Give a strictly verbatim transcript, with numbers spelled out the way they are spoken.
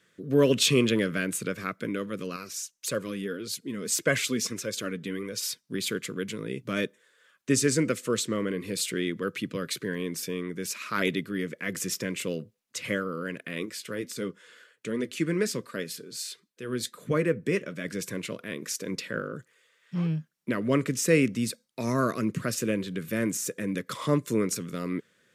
world-changing events that have happened over the last several years, you know, especially since I started doing this research originally. But this isn't the first moment in history where people are experiencing this high degree of existential terror and angst, right? So during the Cuban Missile Crisis, there was quite a bit of existential angst and terror. Mm. Now, one could say these are unprecedented events, and the confluence of them